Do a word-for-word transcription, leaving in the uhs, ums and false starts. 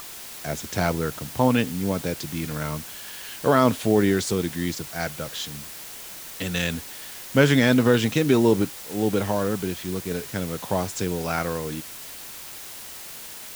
as a tabular component, and you want that to be in around around forty or so degrees of abduction. And then measuring end inversion can be a little bit a little bit harder, but if you look at it kind of a cross table lateral, you